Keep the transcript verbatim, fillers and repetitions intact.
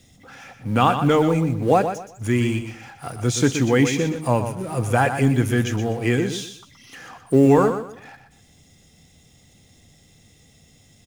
not knowing what the, uh, the situation of, of that individual is, or